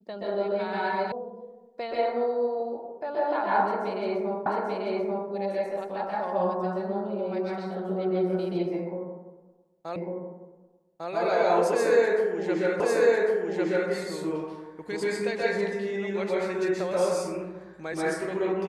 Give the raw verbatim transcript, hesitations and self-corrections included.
tanto do e-mail, pelo, pelo tablet mesmo, tablet mesmo, por essas plataformas. Eu não tenho mais tanto benefício. Ah, ah, legal. Você, tipo, já, você, tipo, já pensou? Eu conheço muita gente que não gosta de digital assim, mas, mas por algum